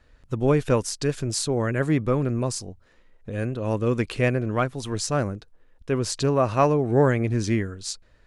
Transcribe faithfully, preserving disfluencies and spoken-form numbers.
The boy felt stiff and sore in every bone and muscle, and, although the cannon and rifles were silent, there was still a hollow roaring in his ears.